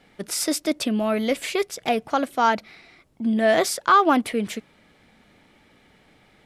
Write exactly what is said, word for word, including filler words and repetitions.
With Sister Timora Lifshitz, a qualified nurse, I want to introduce